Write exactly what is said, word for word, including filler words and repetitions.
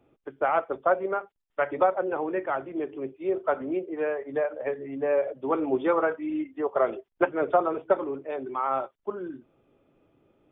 في الساعات القادمة، باعتبار أن هناك العديد من التونسيين قادمين إلى إلى إلى الدول المجاورة لأوكرانيا. نحن إن شاء الله نشتغلوا الآن مع كل